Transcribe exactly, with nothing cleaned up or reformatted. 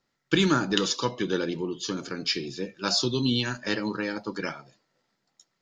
Prima dello scoppio della Rivoluzione francese la sodomia era un reato grave.